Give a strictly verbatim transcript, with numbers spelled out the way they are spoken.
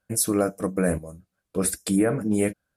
Pensu la problemon, post kiam ni ekkomencis.